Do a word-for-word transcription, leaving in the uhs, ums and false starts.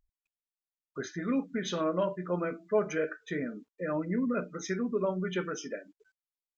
Questi gruppi sono noti come "project team" e ognuno è presieduto da un vicepresidente.